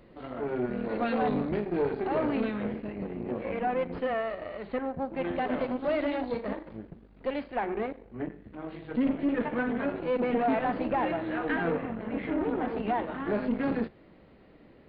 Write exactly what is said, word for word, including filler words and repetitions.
Era veig se algú que canta en cueres, que l'estrangre. Qui l'estrangre? La cigala. La cigala. La cigala.